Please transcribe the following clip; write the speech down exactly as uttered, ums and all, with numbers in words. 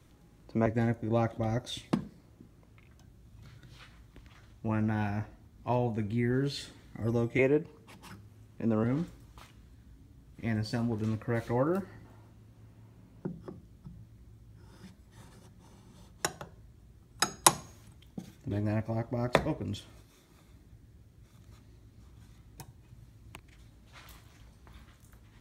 It's a magnetically locked box. When uh, all of the gears are located in the room and assembled in the correct order, the magnetic lock box opens.